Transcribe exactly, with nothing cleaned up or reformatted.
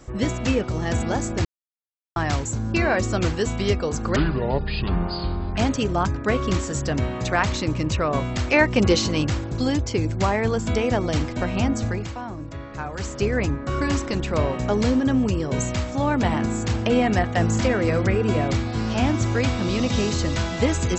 This vehicle has less than miles. Here are some of this vehicle's great options: anti-lock braking system, traction control, air conditioning, Bluetooth wireless data link for hands-free phone, power steering, cruise control, aluminum wheels, floor mats, A M F M stereo radio, hands-free communication. This is